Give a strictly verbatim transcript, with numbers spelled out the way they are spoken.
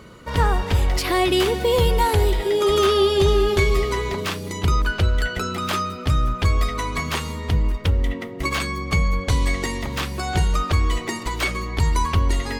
ছাড়িবে নাহি